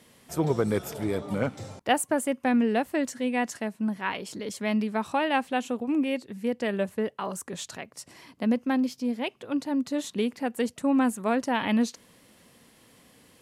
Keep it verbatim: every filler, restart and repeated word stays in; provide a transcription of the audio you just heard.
Zunge benetzt wird, ne? Das passiert beim Löffelträgertreffen reichlich. Wenn die Wacholderflasche rumgeht, wird der Löffel ausgestreckt. Damit man nicht direkt unterm Tisch liegt, hat sich Thomas Wolter eine